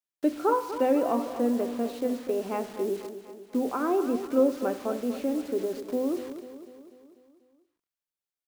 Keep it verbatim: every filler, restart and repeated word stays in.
Because very often the questions they have is, do I disclose my condition to the school?